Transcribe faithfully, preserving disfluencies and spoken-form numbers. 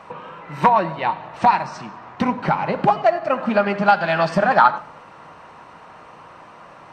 voglia farsi truccare può andare tranquillamente là dalle nostre ragazze